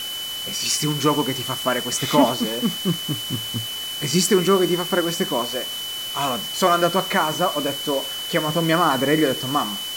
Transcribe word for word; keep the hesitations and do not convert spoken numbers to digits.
Esiste un gioco che ti fa fare queste cose? Esiste un gioco che ti fa fare queste cose? Allora, sono andato a casa, ho detto, ho chiamato mia madre e gli ho detto: mamma,